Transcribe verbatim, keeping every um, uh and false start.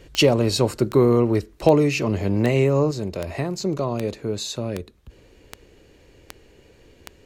jealous of the girl with polish on her nails and a handsome guy at her side.